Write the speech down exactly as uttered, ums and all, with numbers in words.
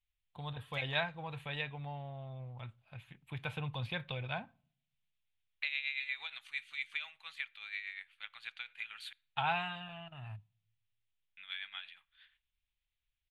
¿Cómo te fue allá? ¿Cómo te fue allá? ¿Cómo al- al fi- fuiste a hacer un concierto, ¿verdad? Eh, bueno, fui, fui, fui a un concierto de, fui al concierto de Taylor Swift, Ah, nueve de mayo.